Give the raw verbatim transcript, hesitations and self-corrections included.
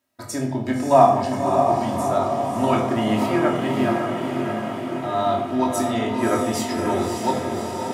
Картинку Бипла можно было купить за ноль целых три эфира примерно, по цене эфира тысячу долларов. Вот